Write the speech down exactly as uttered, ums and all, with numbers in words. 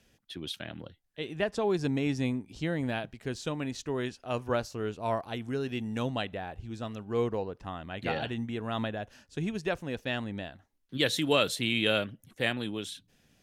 to his family. That's always amazing hearing that, because so many stories of wrestlers are, I really didn't know my dad. He was on the road all the time. I got, yeah. I didn't be around my dad. So he was definitely a family man. Yes, he was. He uh, family was